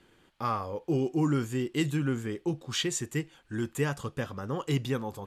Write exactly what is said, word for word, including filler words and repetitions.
à, au, au lever et du lever au coucher, c'était le théâtre permanent et bien entendu